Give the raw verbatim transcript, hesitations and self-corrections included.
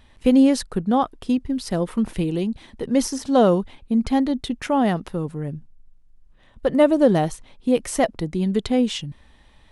Phineas could not keep himself from feeling that Missus Lowe intended to triumph over him. But nevertheless he accepted the invitation.